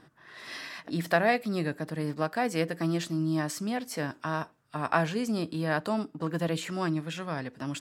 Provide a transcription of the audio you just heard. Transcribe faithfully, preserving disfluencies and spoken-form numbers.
И вторая книга, которая есть в блокаде, это, конечно, не о смерти, а о жизни и о том, благодаря чему они выживали. Потому что